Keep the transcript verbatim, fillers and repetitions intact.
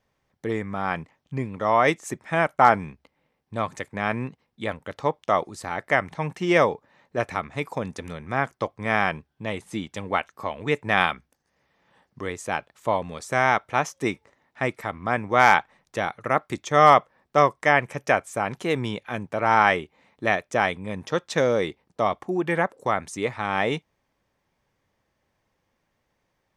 ปริมาณหนึ่งร้อยสิบห้าตันนอกจากนั้นยังกระทบต่ออุตสาหกรรมท่องเที่ยวและทำให้คนจำนวนมากตกงานในสี่จังหวัดของเวียดนามบริษัท Formosa Plastic ให้คำมั่นว่าจะรับผิดชอบต่อการขจัดสารเคมีอันตรายและจ่ายเงินชดเชยต่อผู้ได้รับความเสียหาย